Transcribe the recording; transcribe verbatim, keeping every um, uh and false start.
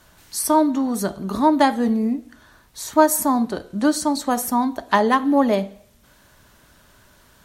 cent douze Grande Avenue, soixante, deux cent soixante à Lamorlaye